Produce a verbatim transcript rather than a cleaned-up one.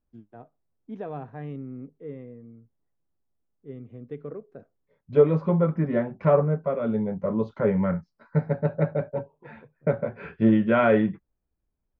La- y la baja en, en, en gente corrupta. Yo los convertiría en carne para alimentar los caimanes. Y ya ahí